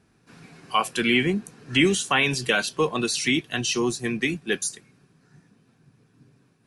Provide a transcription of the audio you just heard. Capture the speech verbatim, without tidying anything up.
After leaving, Deuce finds Gasper on the street and shows him the lipstick.